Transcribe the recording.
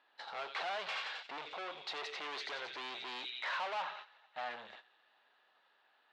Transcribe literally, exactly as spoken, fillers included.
Okay, the important test here is going to be the colour and